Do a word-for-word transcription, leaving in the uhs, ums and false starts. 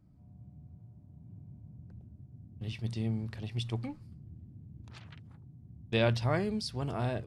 Kann ich mit dem... Kann ich mich ducken? There are times when I